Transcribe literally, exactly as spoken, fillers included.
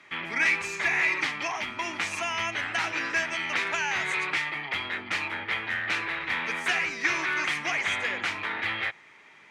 But each day was one moves on, and now we live in the past. But say youth is wasted.